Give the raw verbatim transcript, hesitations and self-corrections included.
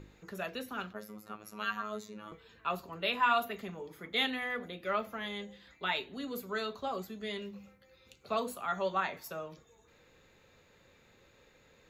Because at this time, the person was coming to my house, you know. I was going to their house. They came over for dinner with their girlfriend. Like, we was real close. We've been close our whole life. So,